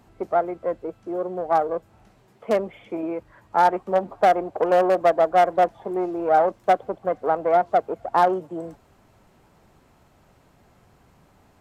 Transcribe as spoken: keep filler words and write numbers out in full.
მუნიციპალიტეტის იურმუღალოს თემში არის მომხდარი მკვლელობა და გარდაცვლილია ოცდათხუთმეტ წლამდე ასაკის აიდინს